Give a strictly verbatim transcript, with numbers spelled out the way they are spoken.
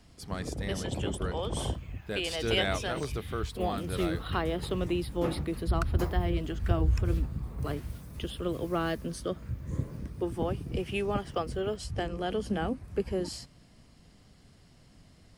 It's my Stanley this is just Kubrick us that being stood out. That was the first one that to I hire some of these voice scooters out for the day and just go for them, like just for a little ride and stuff. But Voi, if you want to sponsor us, then let us know, because